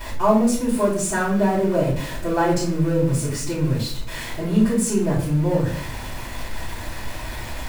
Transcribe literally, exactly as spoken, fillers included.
Almost before the sound died away, the light in the room was extinguished, and he could see nothing more.